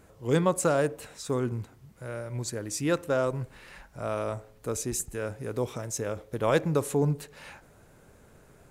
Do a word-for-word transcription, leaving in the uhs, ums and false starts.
Römerzeit sollen äh, musealisiert werden. Äh, das ist äh, ja doch ein sehr bedeutender Fund.